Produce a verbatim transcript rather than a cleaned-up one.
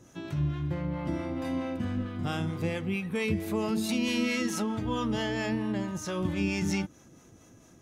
I'm very grateful she is a woman and so easy